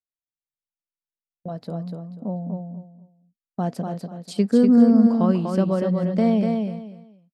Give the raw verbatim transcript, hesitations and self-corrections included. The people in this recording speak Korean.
맞아. 어. 맞아, 맞아. 지금은 거의 잊어버렸는데